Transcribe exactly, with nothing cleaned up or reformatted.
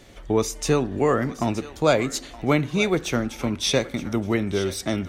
was still warm on the plate when he returned from checking the windows and